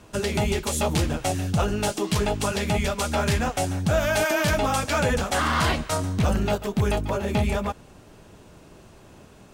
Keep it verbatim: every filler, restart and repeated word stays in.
Alegría y cosa buena, dale a tu cuerpo alegría Macarena, eh Macarena, dale a tu cuerpo alegría Macarena.